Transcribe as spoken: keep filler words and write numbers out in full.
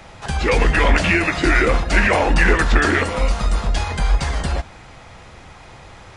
Tell me gonna give it to you. He gonna give it to you.